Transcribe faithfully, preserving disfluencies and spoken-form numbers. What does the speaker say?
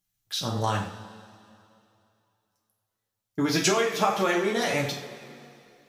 online. It was a joy to talk to Irina and